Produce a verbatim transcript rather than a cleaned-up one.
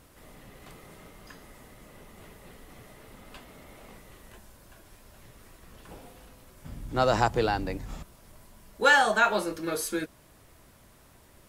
Another happy landing. Well, that wasn't the most smooth.